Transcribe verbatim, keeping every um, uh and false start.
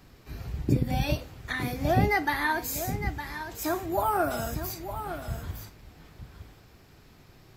Today I learn about, learn about the world. The world.